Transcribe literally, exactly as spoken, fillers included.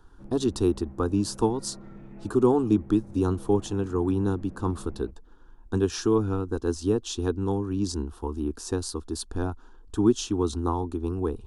Agitated by these thoughts, he could only bid the unfortunate Rowena be comforted, and assure her that as yet she had no reason for the excess of despair to which she was now giving way.